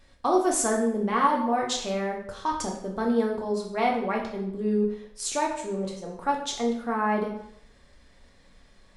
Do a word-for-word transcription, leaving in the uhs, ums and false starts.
All of a sudden, the mad March Hare caught up the bunny uncle's red, white, and blue striped rheumatism crutch and cried,